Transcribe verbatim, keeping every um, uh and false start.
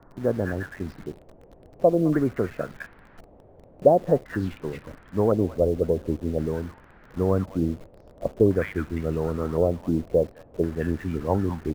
the ninth principle. Seven individual sons. That has been chosen. No one is worried about taking a loan. No one feels afraid of taking a loan, or no one feels that there is anything wrong in